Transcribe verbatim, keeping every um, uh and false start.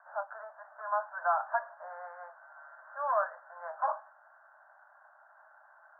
確立してますが、はい、えー、今日はですね、